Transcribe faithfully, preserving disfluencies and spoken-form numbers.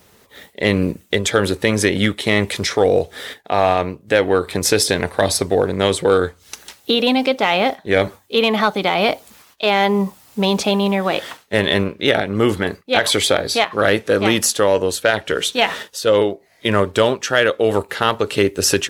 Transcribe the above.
in in terms of things that you can control um, that were consistent across the board. And those were eating a good diet, yep. eating a healthy diet, and maintaining your weight. And, and yeah, and movement, yeah. exercise, yeah. right? That yeah. leads to all those factors. Yeah. So, you know, don't try to overcomplicate the situation.